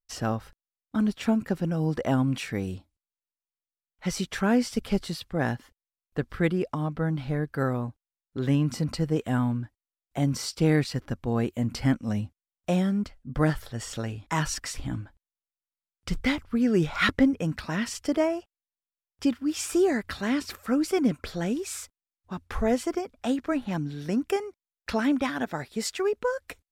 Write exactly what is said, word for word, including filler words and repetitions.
himself on the trunk of an old elm tree. As he tries to catch his breath, the pretty auburn-haired girl leans into the elm and stares at the boy intently and breathlessly asks him, "Did that really happen in class today? Did we see our class frozen in place while President Abraham Lincoln climbed out of our history book?"